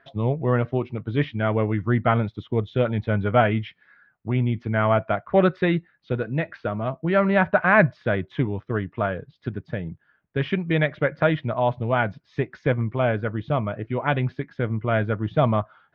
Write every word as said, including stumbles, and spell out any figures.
Arsenal, we're in a fortunate position now where we've rebalanced the squad, certainly in terms of age. We need to now add that quality so that next summer we only have to add, say, two or three players to the team. There shouldn't be an expectation that Arsenal adds six, seven players every summer. If you're adding six, seven players every summer,